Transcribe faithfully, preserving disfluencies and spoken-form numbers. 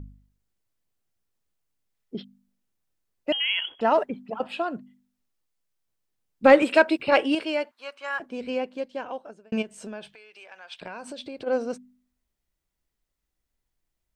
Ich glaube ich glaube schon. Weil ich glaube, die K I reagiert ja die reagiert ja auch also, wenn jetzt zum Beispiel die an der Straße steht oder so